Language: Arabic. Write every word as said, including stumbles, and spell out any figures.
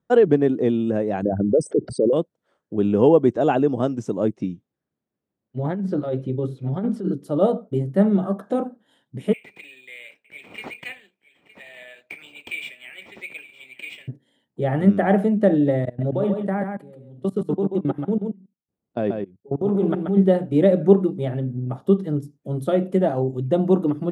فرق بين ال ال يعني هندسة اتصالات واللي هو بيتقال عليه مهندس الIT. مهندس الIT بُص، مهندس الاتصالات بيهتم أكتر بحتّة ال الphysical آآ communication يعني إيه physical communication؟ يعني أنت إمم. عارف أنت ال الموبايل بتاعك متصل ببرج المحمول؟ أيوه. وبرج المحمول ده بيراقب برج يعني محطوط ins on site كده أو قدّام برج محمول